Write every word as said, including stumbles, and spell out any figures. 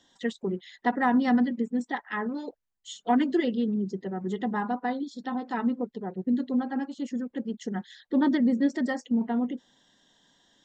Masters করি, তারপরে আমি আমাদের বিজনেসটা আরো অনেক দূর এগিয়ে নিয়ে যেতে পারবো। যেটা বাবা পারেনি সেটা হয়তো আমি করতে পারবো, কিন্তু তোমরা তো আমাকে সেই সুযোগটা দিচ্ছ না। তোমাদের বিজনেসটা জাস্ট মোটামুটি